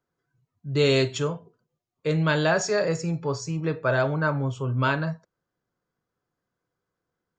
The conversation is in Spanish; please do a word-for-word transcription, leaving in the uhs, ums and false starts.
De hecho, en Malasia es imposible para una musulmana